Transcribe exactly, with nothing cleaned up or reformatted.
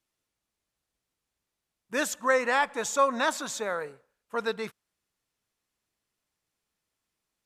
This great act is so necessary for the defense